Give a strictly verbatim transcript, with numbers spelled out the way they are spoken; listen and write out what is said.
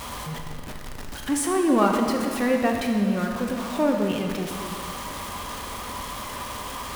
I saw you off and took the ferry back to New York with a horribly empty